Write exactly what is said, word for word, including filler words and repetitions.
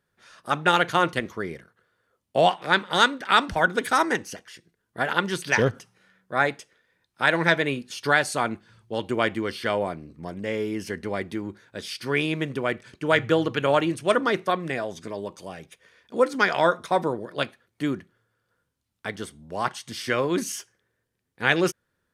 I'm not a content creator. Oh, I'm I'm I'm part of the comment section, right? I'm just that, sure. right? I don't have any stress on, well, do I do a show on Mondays or do I do a stream and do I do I build up an audience? What are my thumbnails going to look like? What is my art cover work? Like, dude, I just watch the shows and I listen.